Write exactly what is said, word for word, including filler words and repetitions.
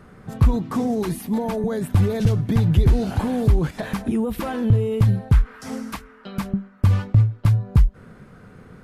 Cuckoo, small west, yellow biggie, uku. You a fun lady.